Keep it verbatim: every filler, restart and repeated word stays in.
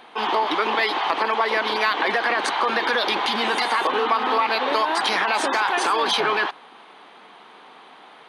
イブンベイ、パタノバイアミーが間から突っ込んでくる。一気に抜けた。ルーマン・ドアネット突き放すか。差を広げ